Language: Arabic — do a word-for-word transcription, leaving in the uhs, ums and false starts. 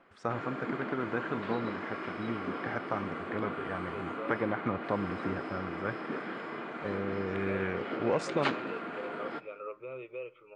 نفسها، فأنت كده، كده داخل ضامن الحتّة دي، وكحتّة عند الرجالة ب يعني بنحتاج إن إحنا نتطمن فيها، فاهم إزاي؟ آآ وأصلًا يعني ربنا بيبارك في